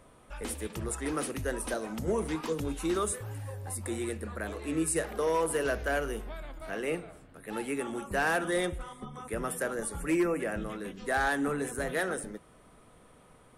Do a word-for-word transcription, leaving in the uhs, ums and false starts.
Este, pues los climas ahorita han estado muy ricos, muy chidos, así que lleguen temprano. Inicia dos de la tarde, ¿sale? Para que no lleguen muy tarde, porque ya más tarde hace frío, ya no les, ya no les da ganas de meter.